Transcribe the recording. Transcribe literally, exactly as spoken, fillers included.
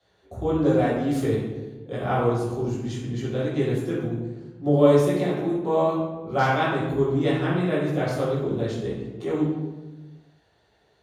کل ردیف عوارض خروج پیش بینی شده رو گرفته بود، مقایسه کرده بود با رقم کلی همین ردیف در سال گذشته که اون